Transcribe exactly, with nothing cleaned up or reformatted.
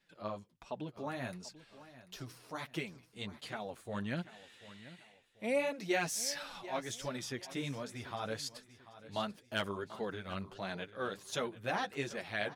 of public lands to fracking in California. And yes, August twenty sixteen was the hottest month ever recorded on planet Earth. So that is ahead.